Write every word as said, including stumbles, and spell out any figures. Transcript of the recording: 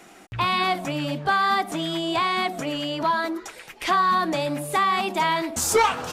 Everybody, everyone, come inside and... Shut!